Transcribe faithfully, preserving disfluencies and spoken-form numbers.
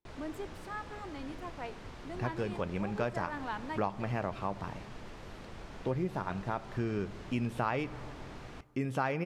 ถ้าเกินกว่านี้มันก็จะบล็อกไม่ให้เราเข้าไปตัวที่สามครับคือ Insight Insight